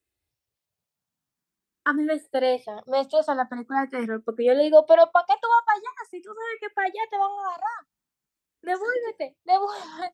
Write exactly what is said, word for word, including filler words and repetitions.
A mí me estresa, me estresa la película de terror, porque yo le digo: "Pero, ¿para qué tú vas para allá? Si tú sabes que para allá te van a agarrar. Devuélvete, devuélvete".